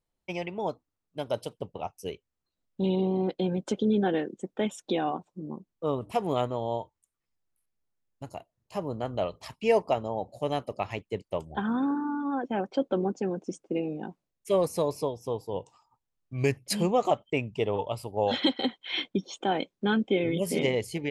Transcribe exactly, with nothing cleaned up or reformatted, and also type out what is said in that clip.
よりも、なんかちょっと分厚い。えー、え、めっちゃ気になる。絶対好きやわ、そんな。うん、多分あの、なんか、多分なんだろう、タピオカの粉とか入ってると思う。あー、じゃあちょっともちもちしてるんや。そうそうそうそうそう。めっちゃうえ、まかってんけど、あそこ。行きたい。なんていう店？マジで渋